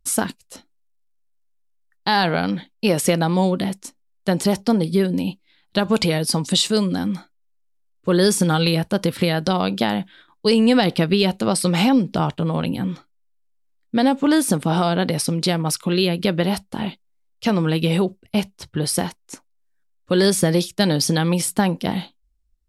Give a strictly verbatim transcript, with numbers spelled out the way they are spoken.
sagt. Aaron är sedan mordet den trettonde juni rapporterad som försvunnen. Polisen har letat i flera dagar och ingen verkar veta vad som hänt arton-åringen. Men när polisen får höra det som Gemmas kollega berättar kan de lägga ihop ett plus ett. Polisen riktar nu sina misstankar